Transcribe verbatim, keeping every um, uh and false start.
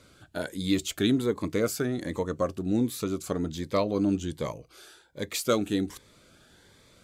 Uh, e estes crimes acontecem em qualquer parte do mundo, seja de forma digital ou não digital. A questão que é importante